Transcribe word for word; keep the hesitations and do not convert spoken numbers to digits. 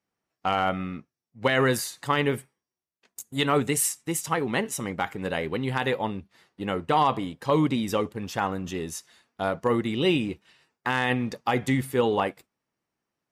Um, whereas kind of, you know, this this title meant something back in the day when you had it on, you know, Darby, Cody's open challenges, uh, Brody Lee. And I do feel like